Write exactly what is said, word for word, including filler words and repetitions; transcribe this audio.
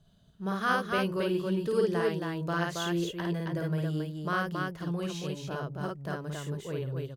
ꯃꯍꯥꯛ ꯕꯦꯡꯒꯣꯂꯤ ꯍꯤꯟꯗꯨ ꯂꯥꯏ ꯅꯤꯡꯕ ꯁ꯭ꯔꯤ ꯑꯅꯟꯗꯃꯌꯤ ꯃꯥꯒꯤ ꯊꯝꯃꯣꯏ ꯁꯦꯡꯕ ꯚꯛꯇ ꯃꯁꯨ ꯑꯣꯏꯔꯝꯃꯤ꯫